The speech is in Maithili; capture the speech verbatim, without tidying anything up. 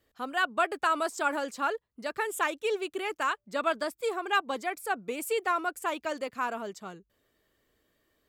हमरा बड्ड तामस चढ़ल छल जखन साइकिल विक्रेता जबरदस्ती हमरा बजटसँ बेसी दामक साइकिल देखा रहल छल।